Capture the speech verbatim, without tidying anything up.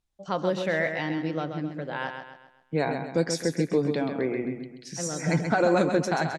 publisher, and we love him for that. Yeah, books for people who don't read. Just, I love that. I gotta love the title.